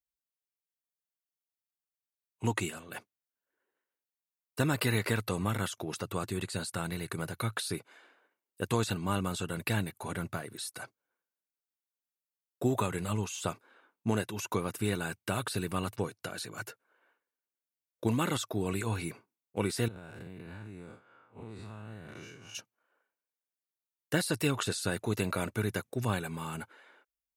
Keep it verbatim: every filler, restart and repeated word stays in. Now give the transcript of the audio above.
Lukijalle. Tämä kirja kertoo marraskuusta tuhatyhdeksänsataaneljäkymmentäkaksi ja toisen maailmansodan käännekohdan päivistä. Kuukauden alussa monet uskoivat vielä, että akselivallat voittaisivat. Kun marraskuu oli ohi, oli selvää. Tässä teoksessa ei kuitenkaan pyritä kuvailemaan,